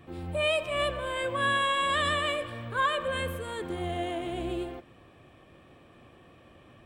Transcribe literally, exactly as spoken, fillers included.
He came my way, I bless the day.